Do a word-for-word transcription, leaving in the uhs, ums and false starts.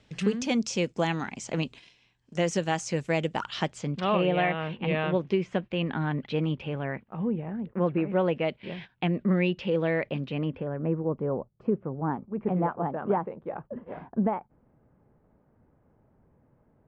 which mm-hmm. we tend to glamorize. I mean, those of us who have read about Hudson Taylor, oh, yeah, and yeah. we'll do something on Jenny Taylor. Oh, yeah. Will be right. really good. Yeah. And Marie Taylor and Jenny Taylor, maybe we'll do two for one. We could do that one. Them, yeah. I think, yeah. yeah. But